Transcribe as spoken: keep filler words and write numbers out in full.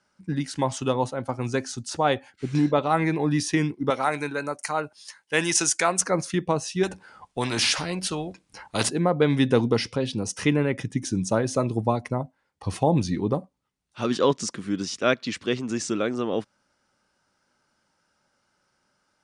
liegst, machst du daraus einfach ein sechs zu zwei mit einem überragenden Olysen, überragenden Lennart Kahl. Lenny, ist es ganz, ganz viel passiert und es scheint so, als immer, wenn wir darüber sprechen, dass Trainer in der Kritik sind, sei es Sandro Wagner, performen sie, oder? Habe ich auch das Gefühl, dass ich sage, die sprechen sich so langsam auf